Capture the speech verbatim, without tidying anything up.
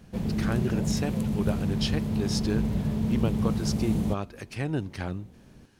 kein Rezept oder eine Checkliste, wie man Gottes Gegenwart erkennen kann.